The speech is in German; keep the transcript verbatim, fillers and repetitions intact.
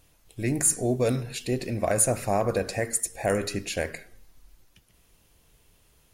Links oben steht in weißer Farbe der Text "Parity Check".